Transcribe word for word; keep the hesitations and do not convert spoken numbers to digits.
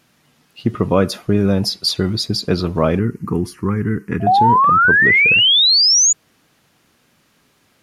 He provides freelance services as a writer, ghostwriter, editor, and publisher.